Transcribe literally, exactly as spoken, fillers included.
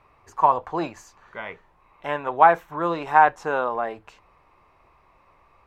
He's called the police. Right. And the wife really had to, like,